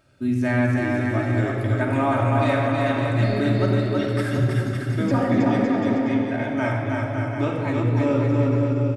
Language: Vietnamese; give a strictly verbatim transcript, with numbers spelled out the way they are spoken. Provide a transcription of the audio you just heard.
Tôi ra ra mọi người đang lo lắng em em em quên mất mất tôi đã làm làm bớt hai cơ